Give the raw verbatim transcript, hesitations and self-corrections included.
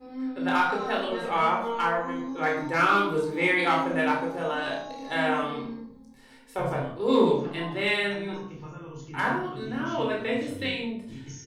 The acapella was off. I remember, like, Dom was very off in that acapella. Um, so I was like, ooh. And then, I don't know, like, they just seemed